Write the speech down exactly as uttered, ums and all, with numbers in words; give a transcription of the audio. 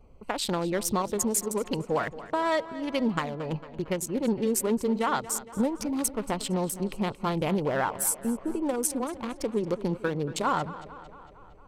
Professional your small business was looking for, but you didn't hire me because you didn't use LinkedIn Jobs. LinkedIn has professionals you can't find anywhere else, including those who aren't actively looking for a new job,